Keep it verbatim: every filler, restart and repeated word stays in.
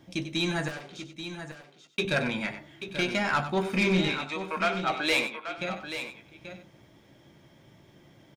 कि तीन हजार की तीन हजार की करनी है, ठीक है, आपको फ्री मिलेगी जो प्रोडक्ट आप लेंगे, ठीक है, आप लेंगे, ठीक है।